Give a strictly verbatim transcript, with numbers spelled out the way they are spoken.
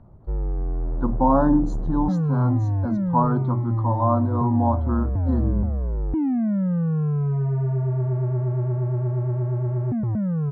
The barn still stands as part of the Colonial Motor Inn.